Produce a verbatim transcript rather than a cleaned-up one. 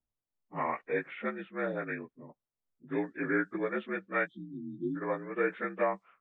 हाँ एक्शन इसमें है नहीं उतना, जो रेड टू वन इसमें इतना एक्शन था,